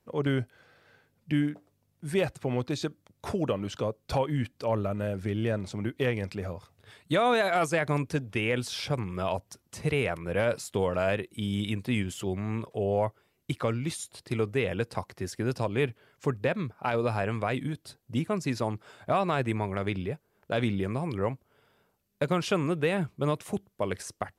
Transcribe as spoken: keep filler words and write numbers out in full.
og du, du vet på en måte ikke hvordan du skal ta ut all denne viljen som du egentlig har. Ja, jeg, altså jeg kan til dels skjønne at trenere står der i intervjusonen og ikke har lyst til å dele taktiske detaljer. For dem er jo det her en vei ut. De kan si sånn, ja nei, de mangler vilje. Det er viljen det handler om. Jeg kan skjønne det, men at fotballeksperter